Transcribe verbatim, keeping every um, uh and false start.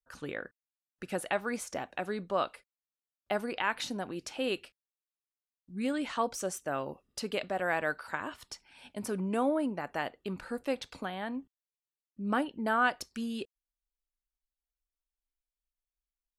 clear. Because every step, every book, every action that we take really helps us, though, to get better at our craft. And so knowing that that imperfect plan might not be